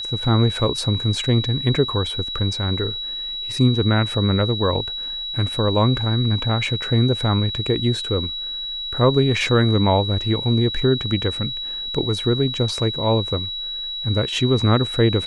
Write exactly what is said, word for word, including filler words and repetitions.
The family felt some constraint in intercourse with Prince Andrew. He seemed a man from another world, and for a long time Natasha trained the family to get used to him, proudly assuring them all that he only appeared to be different, but was really just like all of them, and that she was not afraid of